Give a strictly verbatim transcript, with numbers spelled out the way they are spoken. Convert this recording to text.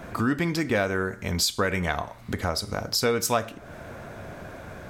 grouping together and spreading out because of that. So it's like